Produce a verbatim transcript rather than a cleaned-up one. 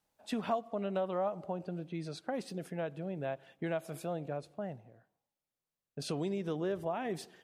to help one another out and point them to Jesus Christ. And if you're not doing that, you're not fulfilling God's plan here. And so we need to live lives